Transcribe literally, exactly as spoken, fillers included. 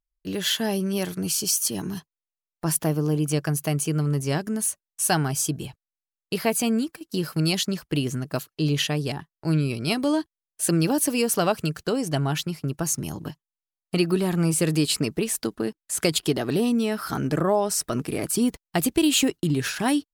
«Лишай нервной системы», — поставила Лидия Константиновна диагноз сама себе. И хотя никаких внешних признаков «лишая» у неё не было, сомневаться в её словах никто из домашних не посмел бы. Регулярные сердечные приступы, скачки давления, хондроз, панкреатит, а теперь ещё и лишай